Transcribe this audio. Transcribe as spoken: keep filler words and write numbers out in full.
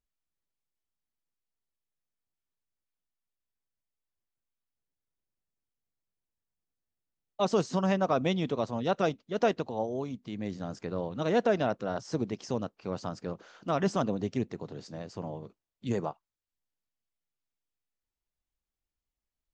あ、そうです。その辺なんかメニューとか、その屋台、屋台とかが多いってイメージなんですけど、なんか屋台ならだったらすぐできそうな気がしたんですけど、なんかレストランでもできるってことですね。その、言えば。